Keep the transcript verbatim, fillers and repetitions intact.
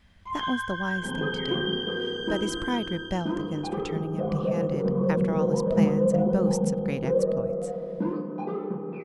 That was the wise thing to do, but his pride rebelled against returning empty-handed after all his plans and boasts of great exploits.